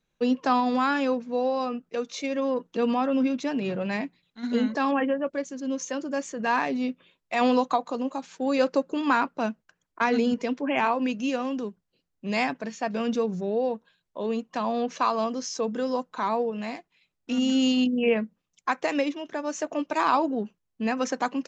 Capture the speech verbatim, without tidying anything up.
Então, ah, eu vou, eu tiro, eu moro no Rio de Janeiro, né? Uhum. Então, às vezes eu preciso ir no centro da cidade, é um local que eu nunca fui, eu tô com um mapa ali em Uhum. tempo real me guiando, né, para saber onde eu vou, ou então falando sobre o local, né? Uhum. E até mesmo para você comprar algo, né? Você tá com